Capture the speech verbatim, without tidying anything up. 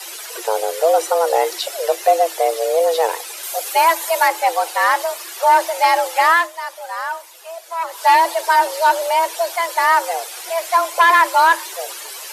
Deputada Dona Salabete, do P D T de Minas Gerais. O texto que vai ser votado considera o gás natural importante para o desenvolvimento sustentável. Esse é um paradoxo.